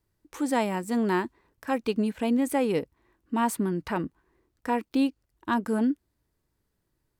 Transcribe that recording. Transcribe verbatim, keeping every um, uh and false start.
फुजाया जोंना कार्तिकनिफ्रायनो जायो, मास मोनथाम, कार्तिक, आघोन